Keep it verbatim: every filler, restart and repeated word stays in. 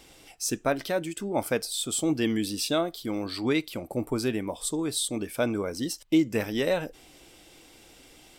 C'est pas le cas du tout, en fait. Ce sont des musiciens qui ont joué, qui ont composé les morceaux, et ce sont des fans d'Oasis. Et derrière,